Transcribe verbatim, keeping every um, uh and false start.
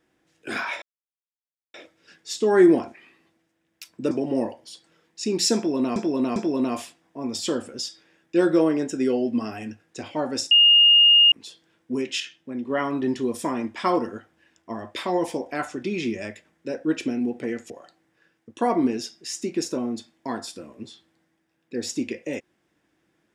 Story one. The morals. Seems simple enough, simple enough, simple enough on the surface. They're going into the old mine to harvest which, when ground into a fine powder, are a powerful aphrodisiac that rich men will pay for. The problem is, Sticha stones aren't stones. They're Sticha eggs.